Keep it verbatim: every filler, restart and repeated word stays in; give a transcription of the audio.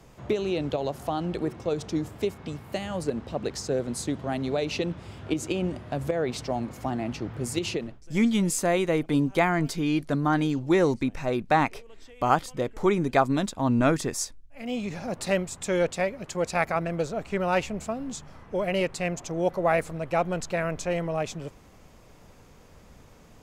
billion dollars fund with close to fifty thousand public servant superannuation is in a very strong financial position. Unions say they've been guaranteed the money will be paid back, but they're putting the government on notice. Any attempt to attack, to attack our members' accumulation funds, or any attempt to walk away from the government's guarantee in relation to